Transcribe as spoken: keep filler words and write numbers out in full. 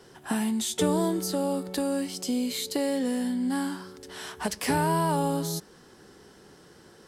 Ein Sturm zog durch die stille Nacht, hat Chaos